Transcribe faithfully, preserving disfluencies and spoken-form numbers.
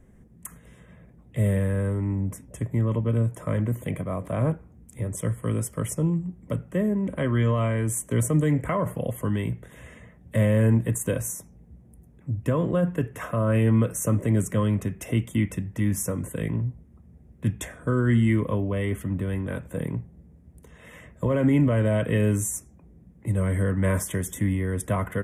And it took me a little bit of time to think about that answer for this person. But then I realized there's something powerful for me. And it's this. Don't let the time something is going to take you to do something deter you away from doing that thing. And what I mean by that is, you know, I heard master's two years, doctorate